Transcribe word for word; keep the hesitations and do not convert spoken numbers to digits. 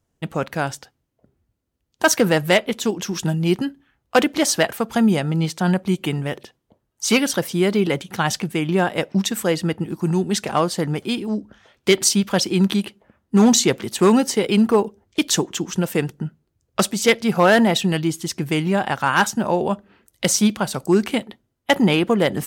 podcast. Der skal være valg i to tusind nitten, og det bliver svært for premierministeren at blive genvalgt. Cirka tre fjerdedele af de græske vælgere er utilfredse med den økonomiske aftale med E U, den Tsipras indgik, nogen siger blev tvunget til at indgå i to tusind femten. Og specielt de højre nationalistiske vælgere er rasende over, at Tsipras har godkendt, at nabolandet